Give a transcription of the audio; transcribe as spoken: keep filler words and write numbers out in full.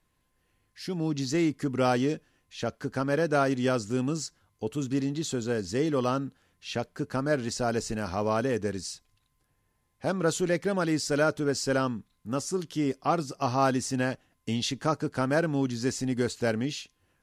Şu mucize-i kübrayı Şakkı Kamer'e dair yazdığımız otuz birinci söze zeyl olan Şakkı Kamer risalesine havale ederiz. Hem Resul-i Ekrem aleyhissalatu vesselam nasıl ki arz ahalisine inşikak-ı kamer mucizesini göstermiş,